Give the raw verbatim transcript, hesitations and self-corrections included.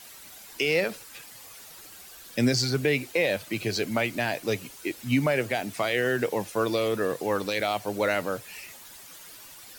if, and this is a big if, because it might not, like, it, you might have gotten fired or furloughed or, or laid off or whatever.